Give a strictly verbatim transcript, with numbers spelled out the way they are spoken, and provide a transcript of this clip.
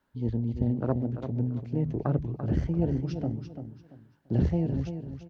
يغنيتين ربنا كبن ثلاثة وأربعة لخير المجتمع لخير المجتمع